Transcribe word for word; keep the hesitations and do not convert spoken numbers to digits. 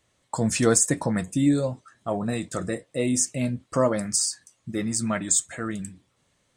Confió este cometido a un editor de Aix-en-Provence, Denis Marius Perrin.